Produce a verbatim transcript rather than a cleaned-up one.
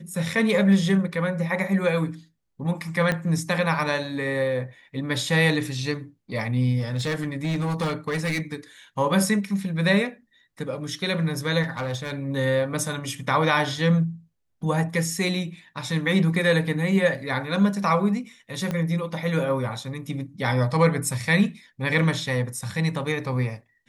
بتسخني قبل الجيم كمان، دي حاجة حلوة قوي. وممكن كمان نستغنى على ال- المشاية اللي في الجيم. يعني أنا شايف إن دي نقطة كويسة جدا. هو بس يمكن في البداية تبقى مشكلة بالنسبة لك، علشان آه، مثلا مش متعودة على الجيم وهتكسلي عشان بعيد وكده. لكن هي يعني لما تتعودي، انا شايف ان دي نقطة حلوة قوي، عشان انت بت يعني يعتبر بتسخني من غير مشاية، بتسخني طبيعي طبيعي.